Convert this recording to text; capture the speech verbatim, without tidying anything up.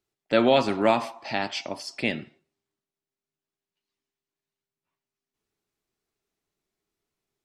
There was a rough patch of skin.